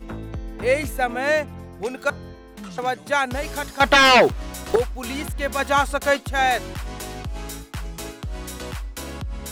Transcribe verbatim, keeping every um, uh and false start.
एही समय हुनकर दरवाजा नहीं खटखटाओ, ओ पुलिस के बजा सकैत छथि।